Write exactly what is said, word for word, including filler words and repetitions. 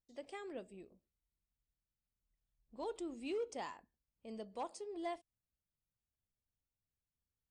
to the camera view. Go to View tab in the bottom left